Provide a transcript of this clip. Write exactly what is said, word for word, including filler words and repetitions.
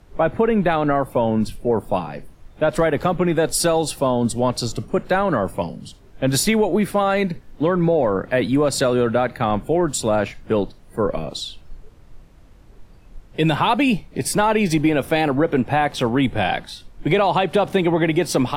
by putting down our phones for five. That's right, a company that sells phones wants us to put down our phones. And to see what we find, learn more at uscellular.com forward slash built for us. In the hobby, it's not easy being a fan of ripping packs or repacks. We get all hyped up thinking we're going to get some